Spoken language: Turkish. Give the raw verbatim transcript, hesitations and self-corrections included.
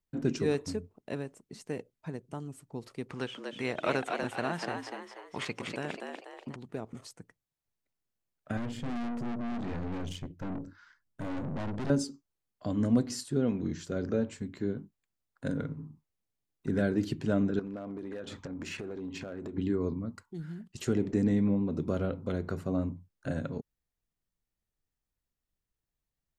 da Videoyu çok açıp evet işte paletten nasıl koltuk yapılır diye aratıp mesela şey o şekilde bulup yapmıştık. her şey yapılabilir ya gerçekten. Ee, ben biraz anlamak istiyorum bu işlerden çünkü e, ilerideki planlarımdan biri gerçekten bir şeyler inşa edebiliyor olmak. Hı hı. Hiç öyle bir deneyim olmadı. Bara, baraka falan e,